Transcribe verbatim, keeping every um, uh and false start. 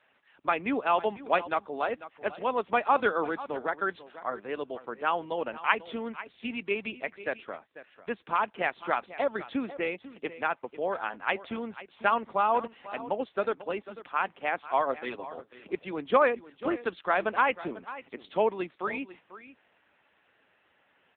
My new album, White Knuckle Life, as well as my other original records, are available for download on iTunes, C D Baby, et cetera. This podcast drops every Tuesday, if not before, on iTunes, SoundCloud, and most other places podcasts are available. If you enjoy it, please subscribe on iTunes. It's totally free.